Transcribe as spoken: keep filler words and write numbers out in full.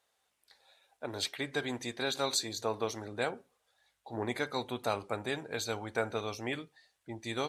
En escrit de vint-i-tres del sis del dos mil deu, comunica que el total pendent és de vuitanta-dos mil vint-i-dos